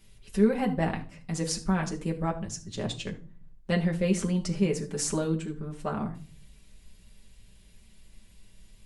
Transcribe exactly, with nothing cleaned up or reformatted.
He threw her head back, as if surprised at the abruptness of the gesture. Then her face leaned to his with the slow droop of a flower.